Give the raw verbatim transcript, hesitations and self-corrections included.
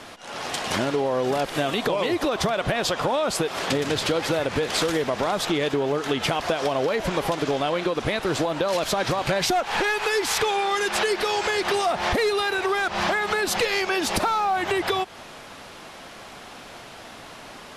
Down to our left now. Niko Mikla trying to pass across that may have misjudged that a bit. Sergei Bobrovsky had to alertly chop that one away from the front of the goal. Now in go the Panthers. Lundell left side drop pass shot, and they scored. It's Niko Mikla. He let it rip, and this game is tied. Niko.